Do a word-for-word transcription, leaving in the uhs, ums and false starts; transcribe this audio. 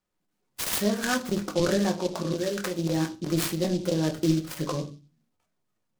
Zergatik horrelako krudelkeria disidente bat hiltzeko?